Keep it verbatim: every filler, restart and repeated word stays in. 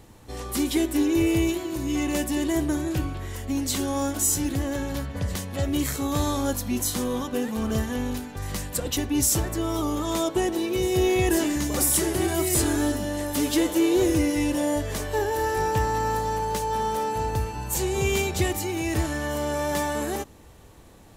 دیگه دیره، دل من اینجا اسیره، نمیخواد بی تو بمونه تا که بی صدا بمیره. واسه رفتن دیگه دیره، دیگه دیره.